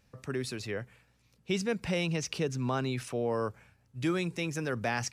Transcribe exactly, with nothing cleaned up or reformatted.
producers here. He's been paying his kids money for doing things in their basketball